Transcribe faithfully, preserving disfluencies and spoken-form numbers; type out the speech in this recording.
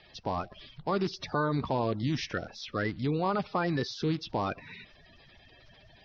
spot, or this term called eustress, right? You want to find the sweet spot